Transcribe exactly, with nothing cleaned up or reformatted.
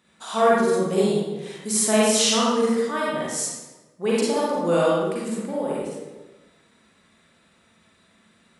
Horrid little being, whose face shone with kindness, went about the world looking for boys.